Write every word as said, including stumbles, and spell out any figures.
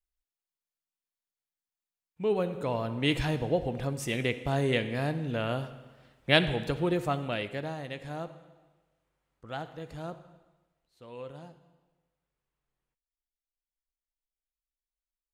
เมื่อวันก่อนมีใครบอกว่าผมทำเสียงเด็กไปอย่างนั้นเหรองั้นผมจะพูดให้ฟังใหม่ก็ได้นะครับรักนะครับโซระ